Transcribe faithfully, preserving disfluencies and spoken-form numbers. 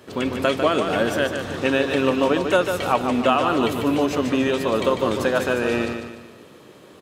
Tal cual, en, el, en los noventas abundaban los full motion videos, sobre todo con el Sega C D.